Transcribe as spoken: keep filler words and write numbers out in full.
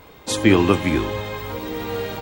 Field of view.